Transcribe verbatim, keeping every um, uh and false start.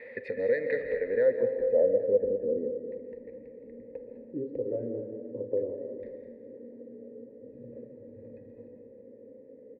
На ринках перевіряють у спеціальних лабораторіях. І вставляємо апарат.